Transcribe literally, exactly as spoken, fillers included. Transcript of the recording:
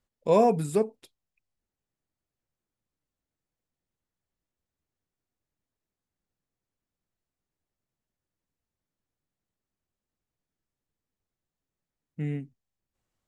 اه بالظبط. مم.